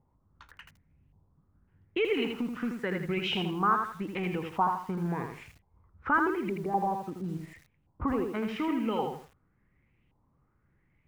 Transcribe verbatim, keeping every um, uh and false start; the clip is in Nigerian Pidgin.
Eid al-Fitr celebration marks the end of fasting month. Family dey gather to eat, pray and show love.